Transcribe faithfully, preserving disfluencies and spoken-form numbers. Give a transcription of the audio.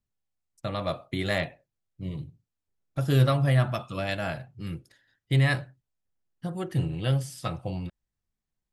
สำหรับแบบปีแรกอืมก็คือต้องพยายามปรับตัวให้ได้อืมทีเนี้ยถ้าพูดถึงเรื่องสังคม